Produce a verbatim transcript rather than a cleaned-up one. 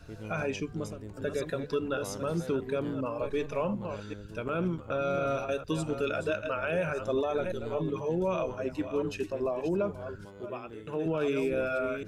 آه هيشوف مثلا محتاجة كم طن اسمنت وكم عربية رمل. تمام. آه هتظبط الاداء معاه، هيطلع لك الرمل هو او هيجيب ونش يطلعه لك، وبعدين هو